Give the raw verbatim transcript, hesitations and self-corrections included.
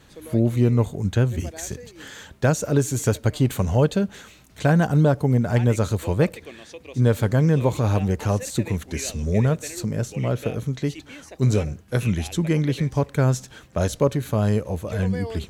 wo wir noch unterwegs sind. Das alles ist das Paket von heute. Kleine Anmerkung in eigener Sache vorweg. In der vergangenen Woche haben wir Karls Zukunft des Monats zum ersten Mal veröffentlicht, unseren öffentlich zugänglichen Podcast bei Spotify, auf allen üblichen